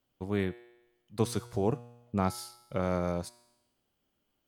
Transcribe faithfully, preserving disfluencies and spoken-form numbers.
вы до сих пор нас э,